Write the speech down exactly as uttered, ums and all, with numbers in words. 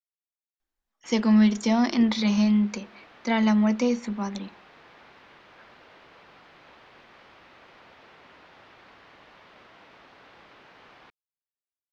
Se convirtió en regente tras la muerte de su padre.